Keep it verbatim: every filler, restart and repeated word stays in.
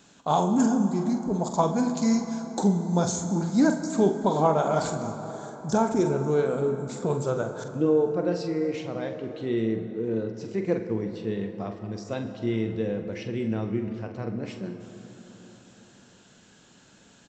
او نه هم د دې په مقابل کې کوم مسؤلیت څوک په غاړه اخلي دا ډېره لویه ستونزه ده. نو په داسې شرایطو کې څه فکر کوئ چې په افغانستان کې د بشري ناورین خطر نشته؟